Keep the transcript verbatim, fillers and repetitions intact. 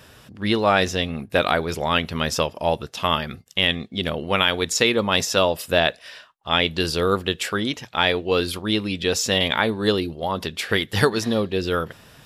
realizing that I was lying to myself all the time. And, you know, when I would say to myself that I deserved a treat, I was really just saying I really wanted a treat. There was no deserving.